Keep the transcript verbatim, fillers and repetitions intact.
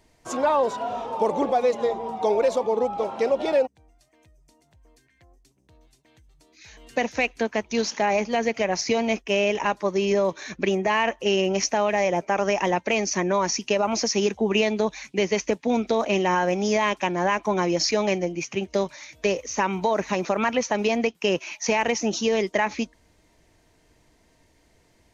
Asignados por culpa de este Congreso corrupto que no quieren. Perfecto, Katiuska, es las declaraciones que él ha podido brindar en esta hora de la tarde a la prensa, ¿no? Así que vamos a seguir cubriendo desde este punto en la avenida Canadá con aviación en el distrito de San Borja. Informarles también de que se ha restringido el tráfico